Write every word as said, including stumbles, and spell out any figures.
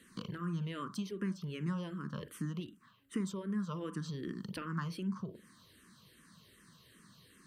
然后也没有技术背景，也没有任何的资历，所以说那时候就是找得蛮辛苦。